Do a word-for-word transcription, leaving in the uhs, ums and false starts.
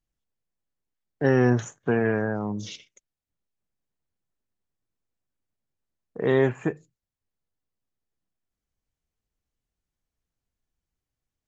Este, eh, sí,